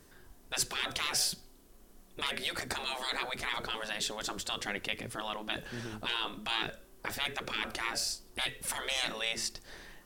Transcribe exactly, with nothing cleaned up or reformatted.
this podcast, like, you could come over and we can have a conversation, which I'm still trying to kick it for a little bit. Mm-hmm. Um, but I feel like the podcast, it, for me at least,